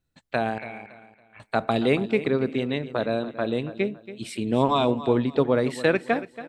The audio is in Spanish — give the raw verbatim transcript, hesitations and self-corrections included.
hasta, hasta Palenque, creo que tiene parada en Palenque, y si no, a un pueblito por ahí cerca,